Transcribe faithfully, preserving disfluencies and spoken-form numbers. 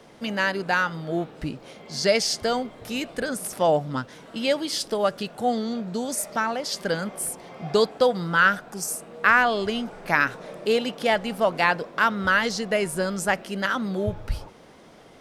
Seminário da AMUP, Gestão que Transforma. E eu estou aqui com um dos palestrantes, doutor Marcos Alencar. Ele que é advogado há mais de dez anos aqui na AMUP.